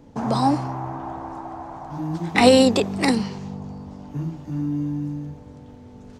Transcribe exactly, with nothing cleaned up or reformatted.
Bom, ai định nè.